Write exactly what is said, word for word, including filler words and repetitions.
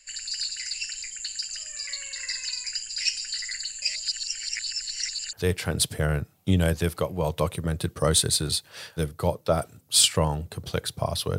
They're transparent. You know, they've got well-documented processes. They've got that strong, complex password.